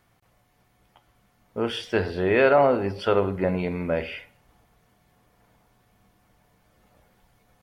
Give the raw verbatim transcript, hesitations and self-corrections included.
Ur stehzay ara di ttrebga n yemma-k.